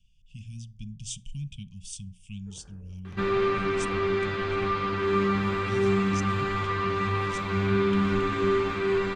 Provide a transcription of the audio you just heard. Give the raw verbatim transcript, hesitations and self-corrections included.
He has been disappointed of some friends arriving.